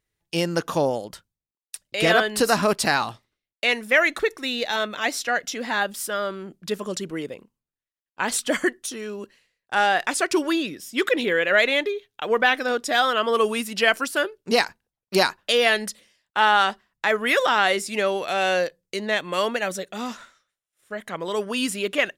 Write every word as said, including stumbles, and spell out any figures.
in the cold. Get and, up to the hotel. And very quickly, um, I start to have some difficulty breathing. I start to, uh, I start to wheeze. You can hear it, right, Andy? We're back at the hotel, and I'm a little wheezy Jefferson. Yeah, yeah. And uh, I realized, you know, uh, in that moment, I was like, oh, frick, I'm a little wheezy. Again,